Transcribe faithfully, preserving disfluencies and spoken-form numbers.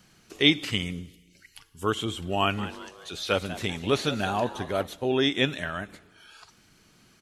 eighteen, verses one to seventeen. Listen now to God's holy, inerrant,